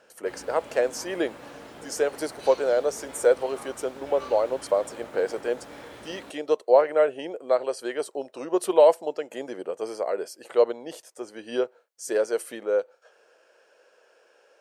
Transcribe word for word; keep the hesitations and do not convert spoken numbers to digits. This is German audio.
Flex. Er hat kein Ceiling. Die San Francisco forty-niners sind seit Woche vierzehn Nummer neunundzwanzig in Pass Attempts. Die gehen dort original hin nach Las Vegas, um drüber zu laufen und dann gehen die wieder. Das ist alles. Ich glaube nicht, dass wir hier sehr, sehr viele